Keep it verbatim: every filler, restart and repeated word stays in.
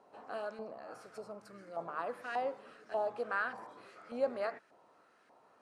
ähm, sozusagen zum Normalfall äh, gemacht. Hier merkt